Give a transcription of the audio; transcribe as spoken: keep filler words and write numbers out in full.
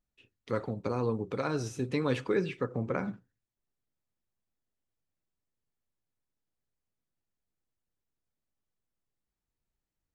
Para comprar a longo prazo? Você tem mais coisas para comprar?